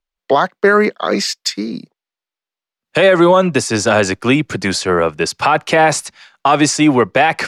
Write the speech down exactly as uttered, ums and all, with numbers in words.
Blackberry iced tea. Hey everyone, this is Isaac Lee, producer of this podcast. Obviously, we're back